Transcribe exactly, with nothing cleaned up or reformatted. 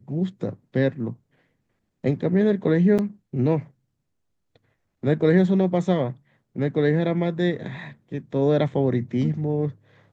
gusta verlo. En cambio, en el colegio, no. En el colegio eso no pasaba. En el colegio era más de ah, que todo era favoritismo,